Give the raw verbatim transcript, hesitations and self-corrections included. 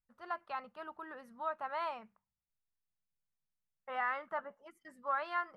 قلت لك يعني كيلو كل اسبوع، تمام. يعني انت بتقيس اسبوعيا